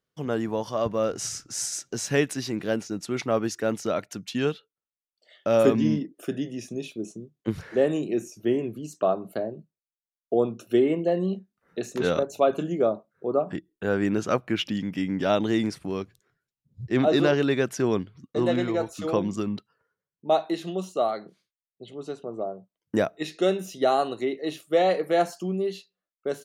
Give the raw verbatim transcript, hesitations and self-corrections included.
Mal die Woche, aber es es es hält sich in Grenzen. Inzwischen habe ich das Ganze akzeptiert. Für Ähm die für die, die's nicht wissen, Lenny ist Wien-Wiesbaden-Fan und Wien, Lenny, ist nicht Ja. mehr zweite Liga, oder? Wi ja, Wien ist abgestiegen gegen Jahn Regensburg. Im in der Also Relegation, in so der wie wir hochgekommen Relegation sind. ma ich muss sagen ich muss jetzt mal sagen, Ja. ich gönn's Jahn Re ich wär wärst du nicht wärst